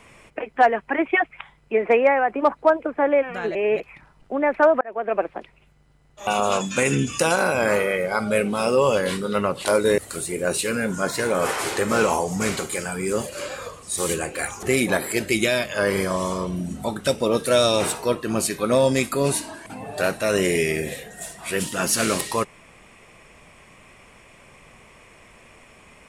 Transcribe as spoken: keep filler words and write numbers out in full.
respecto a los precios y enseguida debatimos cuánto sale el, eh, un asado para cuatro personas. Las ventas eh, han mermado en una notable consideración en base al tema de los aumentos que han habido sobre la carne. Y la gente ya eh, um, opta por otros cortes más económicos, trata de reemplazar los cortes.